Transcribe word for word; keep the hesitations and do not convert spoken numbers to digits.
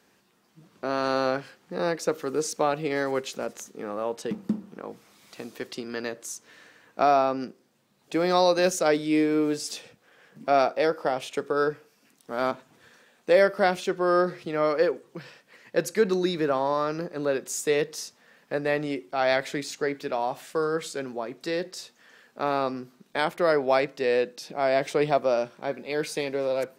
Uh, yeah, except for this spot here, which that's, you know, that'll take, you know, ten fifteen minutes. Um, doing all of this, I used uh, Aircraft Stripper. Uh, the Aircraft Stripper, you know, it it's good to leave it on and let it sit, and then you, I actually scraped it off first and wiped it. Um, after I wiped it, I actually have a I have an air sander that I